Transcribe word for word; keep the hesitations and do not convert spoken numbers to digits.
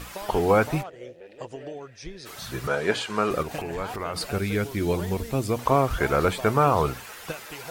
قواتي بما يشمل القوات العسكرية والمرتزقة خلال اجتماع